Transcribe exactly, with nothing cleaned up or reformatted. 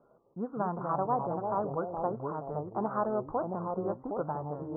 You've learned how to identify workplace hazards and how to report them to your supervisor.